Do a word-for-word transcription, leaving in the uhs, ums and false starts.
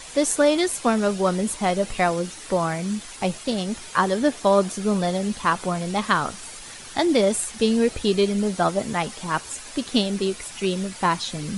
This latest form of woman's head apparel was born, I think, out of the folds of the linen cap worn in the house, and this, being repeated in the velvet nightcaps, became the extreme of fashion.